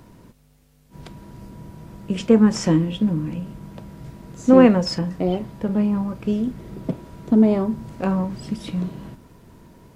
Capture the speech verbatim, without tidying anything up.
Isto é maçãs, não é? Sim. Não é maçã? É. Também há um aqui? Também há um. Ah, sim, sim.